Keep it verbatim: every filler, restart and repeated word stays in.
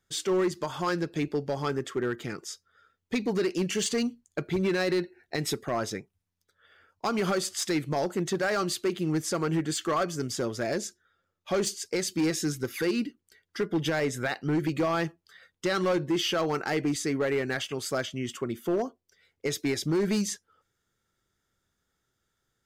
stories behind the people behind the Twitter accounts. People that are interesting, opinionated, and surprising. I'm your host, Steve Molk, and today I'm speaking with someone who describes themselves as hosts SBS's The Feed, Triple J's That Movie Guy, download this show on A B C Radio National slash News twenty-four, S B S Movies,